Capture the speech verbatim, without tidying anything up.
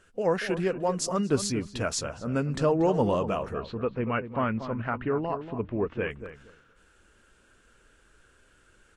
Or should he at once undeceive Tessa, and then tell Romola about her, so that they might find some happier lot for the poor thing?